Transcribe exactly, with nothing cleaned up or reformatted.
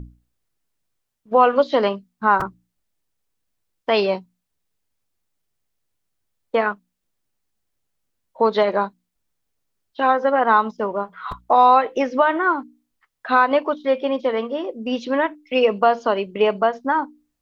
Volvo चलेंगे, हाँ। सही है। क्या? हो जाएगा। चार सब आराम से होगा। और इस बार ना खाने कुछ लेके नहीं चलेंगे, बीच में ना ट्रे बस, सॉरी, बस ना